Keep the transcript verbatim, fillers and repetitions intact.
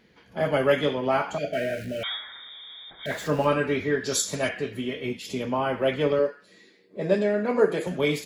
I have my regular laptop. I have my extra monitor here just connected via H D M I regular. And then there are a number of different ways